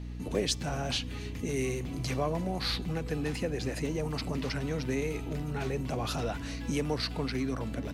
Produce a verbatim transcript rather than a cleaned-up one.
encuestas, eh, llevábamos una tendencia desde hacía ya unos cuantos años de una lenta bajada y hemos conseguido romperla.